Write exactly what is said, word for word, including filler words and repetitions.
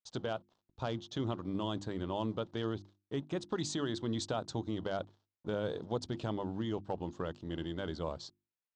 just about page two hundred nineteen and on, but there is, it gets pretty serious when you start talking about the, what's become a real problem for our community, and that is ice.